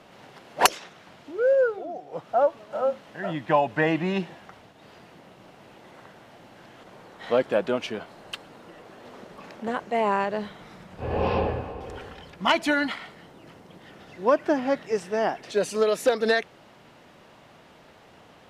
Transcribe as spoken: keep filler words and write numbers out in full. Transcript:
Woo! Oh, oh, there oh. you go, baby. Like that, don't you? Not bad. My turn. What the heck is that? Just a little something that...